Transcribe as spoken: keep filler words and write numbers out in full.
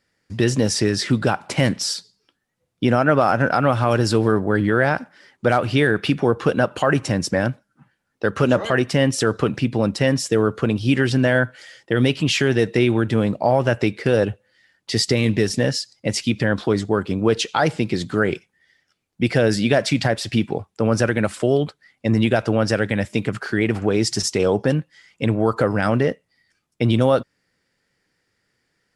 businesses who got tents. You know, I don't know about, I don't, I don't know how it is over where you're at, but out here, people were putting up party tents, man. They're putting That's up right. party tents. They were putting people in tents. They were putting heaters in there. They were making sure that they were doing all that they could to stay in business and to keep their employees working, which I think is great, because you got two types of people, the ones that are going to fold, and then you got the ones that are going to think of creative ways to stay open and work around it. And you know what?